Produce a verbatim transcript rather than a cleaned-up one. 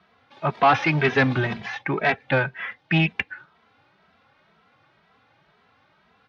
a passing resemblance to actor Pete